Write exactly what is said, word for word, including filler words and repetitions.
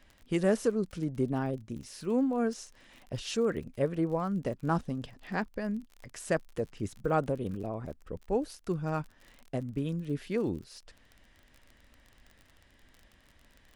He resolutely denied these rumors, assuring everyone that nothing had happened except that his brother-in-law had proposed to her and been refused.